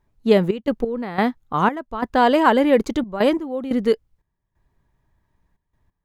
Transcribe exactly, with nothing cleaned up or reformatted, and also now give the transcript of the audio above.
என் வீட்டு பூனை ஆள பாத்தாலே அலறி அடிச்சுட்டு பயந்து ஓடிருது.